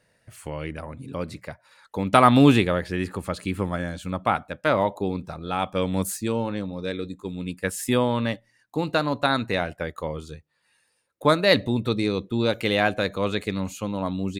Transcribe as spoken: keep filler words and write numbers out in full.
fuori da ogni logica. Conta la musica, perché se il disco fa schifo non va da nessuna parte, però conta la promozione, un modello di comunicazione, contano tante altre cose. Quando è il punto di rottura che le altre cose che non sono la musica